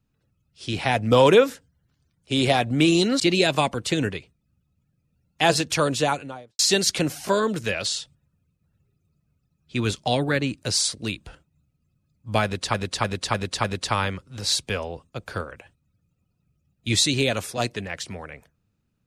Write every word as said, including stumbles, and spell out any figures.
He had motive. He had means. Did he have opportunity? As it turns out, and I have since confirmed this, he was already asleep by the time the time the time the time the time the spill occurred. You see, he had a flight the next morning.